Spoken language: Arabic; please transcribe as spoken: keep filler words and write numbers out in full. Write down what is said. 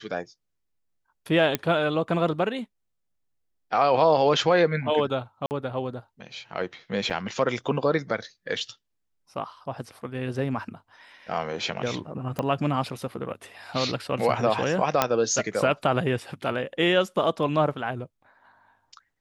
اسود عادي. في ك- اللي هو كان غير البري. اه هو هو شويه منه هو كده. ده هو ده هو ده. ماشي حبيبي، ماشي يا عم، الفار اللي يكون غير البري قشطه. صح، واحد صفر زي ما احنا. اه ماشي يا معلم. يلا انا هطلعك منها عشرة صفر دلوقتي. هقول لك سؤال واحده سهل واحده شوية. واحده واحده بس لا كده اه. صعبت عليا صعبت عليا. ايه يا اسطى اطول نهر في العالم؟